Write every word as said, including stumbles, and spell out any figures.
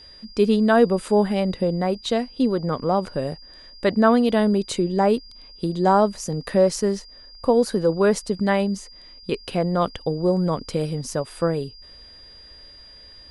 Did he know beforehand her nature, he would not love her, but knowing it only too late, he loves and curses, calls her the worst of names, yet cannot or will not tear himself free.